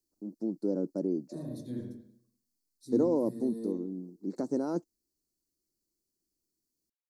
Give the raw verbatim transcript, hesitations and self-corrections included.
un punto era il pareggio. Eh, certo. Sì, Però appunto eh... il catenaccio